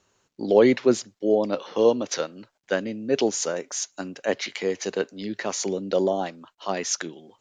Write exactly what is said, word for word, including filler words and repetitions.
Lloyd was born at Homerton, then in Middlesex, and educated at Newcastle-under-Lyme High School.